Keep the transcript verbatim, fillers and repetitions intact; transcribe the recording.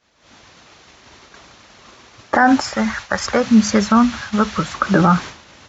танцы последний сезон выпуск два